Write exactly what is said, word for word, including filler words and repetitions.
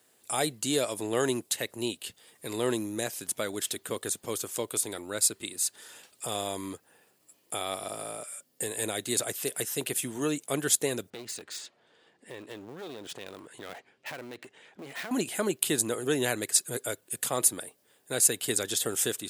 idea of learning technique and learning methods by which to cook as opposed to focusing on recipes um, uh, and, and ideas. I think I think if you really understand the basics and, and really understand them, you know, how to make it. I mean, how many how many kids know really know how to make a, a, a consomme? And I say kids, I just turned fifty,